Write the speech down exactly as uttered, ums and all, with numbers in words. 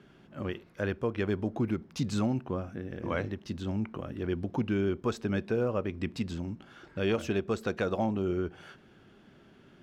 Oui, à l'époque, il y avait beaucoup de petites ondes, quoi. Et, ouais. Des petites ondes, quoi. Il y avait beaucoup de postes émetteurs avec des petites ondes. D'ailleurs, ouais. sur les postes à cadran de...